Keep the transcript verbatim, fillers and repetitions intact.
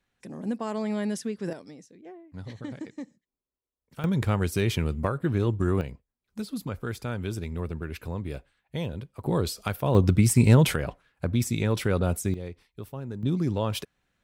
going to run the bottling line this week without me. So yay. All right. I'm in conversation with Barkerville Brewing. This was my first time visiting northern British Columbia. And, of course, I followed the B C Ale Trail. At b c ale trail dot c a, you'll find the newly launched